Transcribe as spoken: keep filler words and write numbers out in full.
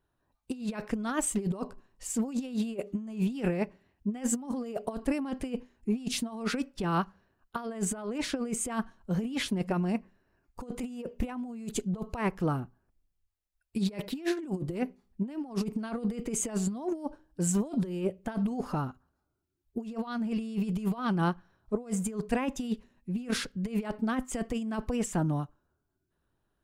і як наслідок своєї невіри не змогли отримати вічного життя, але залишилися грішниками, котрі прямують до пекла. Які ж люди не можуть народитися знову з води та духа? У Євангелії від Івана, розділ третій, вірш дев'ятнадцятий написано: